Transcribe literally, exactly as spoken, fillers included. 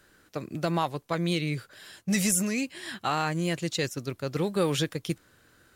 Там дома вот по мере их новизны, они отличаются друг от друга, уже какие-то